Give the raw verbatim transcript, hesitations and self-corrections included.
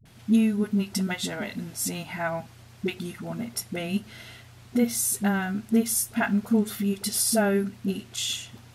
you would need to measure it and see how big you'd want it to be. This, um, this pattern calls for you to sew each